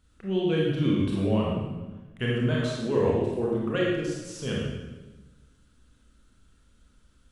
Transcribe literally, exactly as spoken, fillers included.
'Twill they do to one in the next world for the greatest sin.